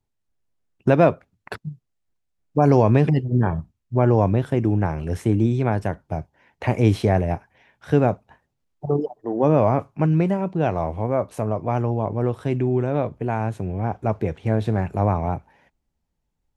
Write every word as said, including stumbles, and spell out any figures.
แล้วแบบวาโลไม่เคยดูหนังวาโลไม่เคยดูหนังหรือซีรีส์ที่มาจากแบบทางเอเชียเลยอะคือแบบเราอยากรู้ว่าแบบว่ามันไม่น่าเบื่อหรอเพราะแบบสำหรับวาโลอะวาโลเคยดูแล้วแบบเวลาสมมติว่าเราเปรียบเทียบใช่ไหมระหว่างว่า